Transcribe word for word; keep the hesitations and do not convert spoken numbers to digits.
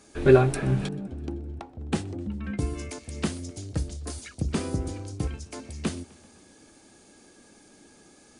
เวลา